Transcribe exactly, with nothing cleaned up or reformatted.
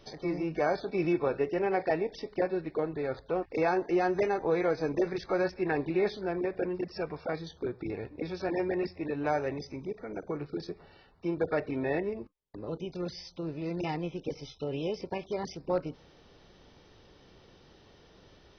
στη δικιά του οτιδήποτε και να ανακαλύψει πια το δικό του εαυτό, εάν, εάν δεν, ο ήρωας αν δεν βρισκόταν στην Αγγλία, ίσως να μην έπαιρνε και τις αποφάσεις που επήρε. Ίσως αν έμενε στην Ελλάδα ή στην Κύπρο να ακολουθούσε την πεπατημένη. Ο τίτλος του βιβλίου είναι «Ανήθικες ιστορίες». Υπάρχει ένας υπότιτλος.